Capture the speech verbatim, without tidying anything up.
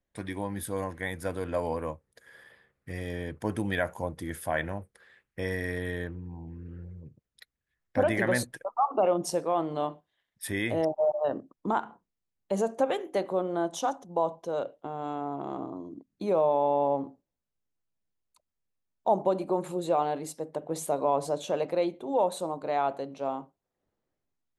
di come mi sono organizzato il lavoro. E poi tu mi racconti che fai, no? E, mm, Però ti posso praticamente interrompere un secondo. sì, Eh, ma esattamente con chatbot, eh, io ho un po' di confusione rispetto a questa cosa, cioè le crei tu o sono create già?